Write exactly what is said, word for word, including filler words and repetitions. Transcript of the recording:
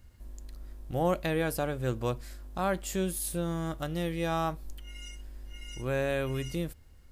More areas are available. I'll choose uh, an area where within